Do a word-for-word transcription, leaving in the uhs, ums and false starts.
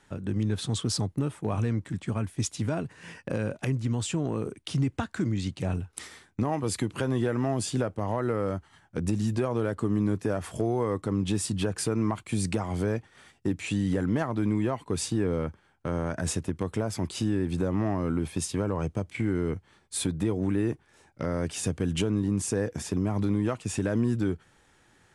de mille neuf cent soixante-neuf au Harlem Cultural Festival euh, a une dimension euh, qui n'est pas que musicale. Non, parce que prennent également aussi la parole euh, des leaders de la communauté afro, euh, comme Jesse Jackson, Marcus Garvey, et puis il y a le maire de New York aussi, euh, euh, à cette époque-là, sans qui évidemment euh, le festival n'aurait pas pu euh, se dérouler, euh, qui s'appelle John Lindsay. C'est le maire de New York et c'est l'ami de...